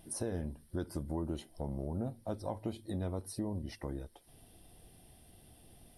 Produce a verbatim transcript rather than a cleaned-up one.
Zellen wird sowohl durch Hormone als auch durch Innervation gesteuert.